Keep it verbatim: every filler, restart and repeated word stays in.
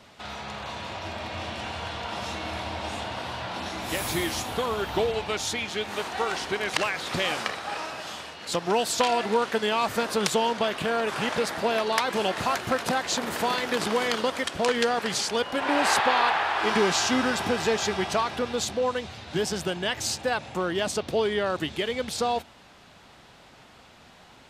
Gets his third goal of the season, the first in his last ten. Some real solid work in the offensive zone by Khaira to keep this play alive. Little puck protection, find his way, and look at Puljujarvi slip into a spot, into a shooter's position. We talked to him this morning. This is the next step for Jesse Puljujarvi, getting himself